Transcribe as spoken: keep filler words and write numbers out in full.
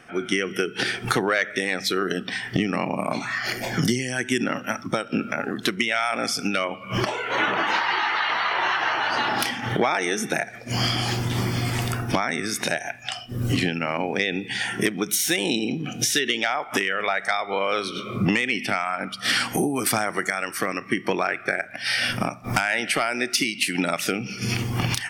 would give the correct answer, and you know, um, yeah, I get no, but uh, to be honest, no. Why is that? Why is that? You know, and it would seem sitting out there like I was many times, oh, if I ever got in front of people like that. Uh, I ain't trying to teach you nothing.